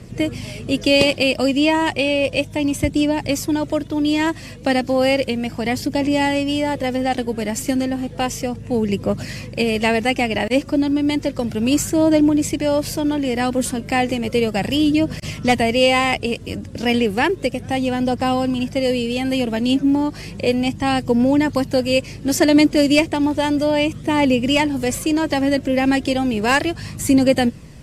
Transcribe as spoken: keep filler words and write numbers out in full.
Y que eh, hoy día eh, esta iniciativa es una oportunidad para poder eh, mejorar su calidad de vida a través de la recuperación de los espacios públicos. Eh, la verdad que agradezco enormemente el compromiso del municipio de Osorno, liderado por su alcalde Emeterio Carrillo, la tarea eh, relevante que está llevando a cabo el Ministerio de Vivienda y Urbanismo en esta comuna, puesto que no solamente hoy día estamos dando esta alegría a los vecinos a través del programa Quiero mi barrio, sino que también